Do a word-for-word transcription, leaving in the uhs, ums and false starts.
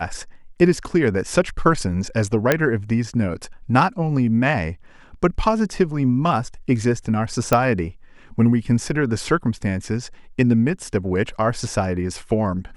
it is clear that such persons as the writer of these notes not only may, but positively must exist in our society, when we consider the circumstances in the midst of which our society is formed.